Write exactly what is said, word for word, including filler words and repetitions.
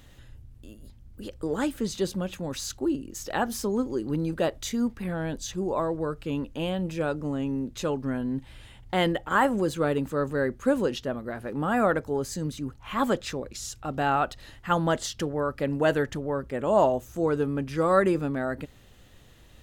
life is just much more squeezed. Absolutely. When you've got two parents who are working and juggling children. And I was writing for a very privileged demographic. My article assumes you have a choice about how much to work and whether to work at all. For the majority of Americans,